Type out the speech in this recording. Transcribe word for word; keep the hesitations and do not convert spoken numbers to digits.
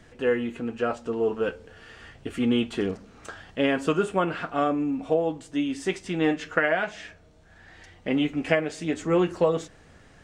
There you can adjust a little bit if you need to. And so this one um, holds the sixteen inch crash, and you can kind of see it's really close.